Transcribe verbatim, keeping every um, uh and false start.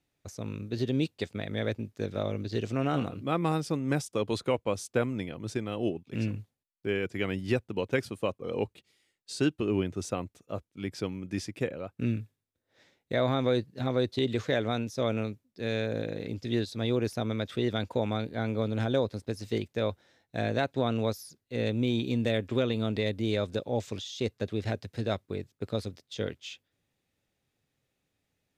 som betyder mycket för mig, men jag vet inte vad de betyder för någon annan. Men han är en sån mästare på att skapa stämningar med sina ord. Liksom. Mm. Det tycker jag är en jättebra textförfattare och superointressant att liksom dissekera. Mm. Ja, och han var ju, han var ju tydlig själv. Han sa i någon eh, intervju som han gjorde i samband med att skivan kom angående den här låten specifikt då. Uh, that one was uh, me in there dwelling on the idea of the awful shit that we've had to put up with because of the church.